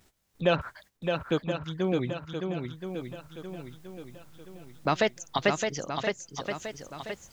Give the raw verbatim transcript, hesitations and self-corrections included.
Non, non, non, oui, non, oui, non, oui, non, oui. Bah en fait, en fait, en fait, en fait, en fait, en fait,